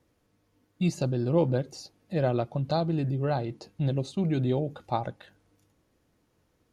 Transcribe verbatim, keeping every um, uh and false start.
Isabel Roberts era la contabile di Wright nello studio di Oak Park.